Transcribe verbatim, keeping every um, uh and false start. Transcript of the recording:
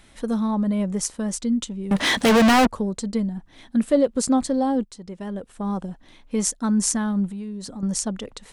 for the harmony of this first interview, they were now called to dinner, and Philip was not allowed to develop farther his unsound views on the subject of